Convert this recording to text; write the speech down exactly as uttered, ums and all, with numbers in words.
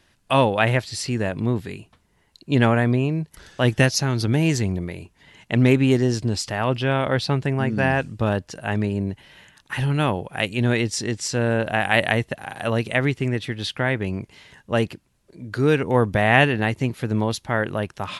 oh, I have to see that movie. You know what I mean? Like, that sounds amazing to me. And maybe it is nostalgia or something like mm. that, but I mean, I don't know. I, you know, it's, it's, uh, I, I, I like everything that you're describing, like good or bad. And I think for the most part, like the